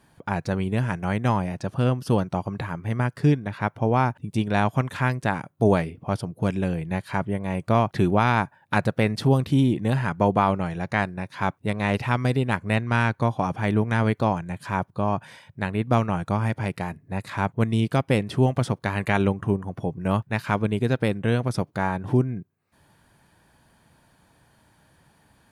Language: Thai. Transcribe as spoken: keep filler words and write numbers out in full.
อาจจะมีเนื้อหาน้อยหน่อยอาจจะเพิ่มส่วนตอบคำถามให้มากขึ้นนะครับเพราะว่าจริงๆแล้วค่อนข้างจะป่วยพอสมควรเลยนะครับยังไงก็ถือว่าอาจจะเป็นช่วงที่เนื้อหาเบาๆหน่อยละกันนะครับยังไงถ้าไม่ได้หนักแน่นมากก็ขออภัยล่วงหน้าไว้ก่อนนะครับก็หนักนิดเบาหน่อยก็ให้อภัยกันนะครับวันนี้ก็เป็นช่วงประสบการณ์การลงทุนของผมเนาะนะครับวันนี้ก็จะเป็นเรื่องประสบการณ์หุ้น